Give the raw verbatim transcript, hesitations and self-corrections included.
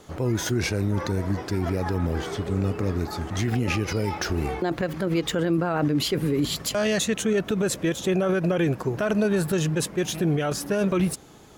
Po usłyszeniu tej, tej wiadomości to naprawdę coś dziwnie się człowiek czuje. Na pewno wieczorem bałabym się wyjść. A ja się czuję tu bezpiecznie, nawet na rynku. Tarnów jest dość bezpiecznym miastem. Policja